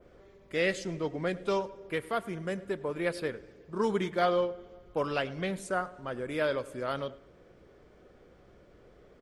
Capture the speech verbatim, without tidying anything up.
que es un documento que fácilmente podría ser rubricado por la inmensa mayoría de los ciudadanos